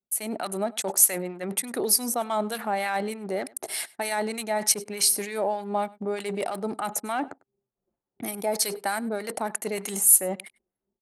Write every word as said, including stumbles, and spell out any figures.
Senin adına çok sevindim. Çünkü uzun zamandır hayalindi. Hayalini gerçekleştiriyor olmak, böyle bir adım atmak, eee, gerçekten, böyle, takdir edilisi.